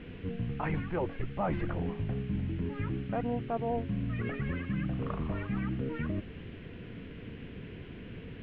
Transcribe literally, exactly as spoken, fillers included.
I have built a bicycle. Pedal, pedal.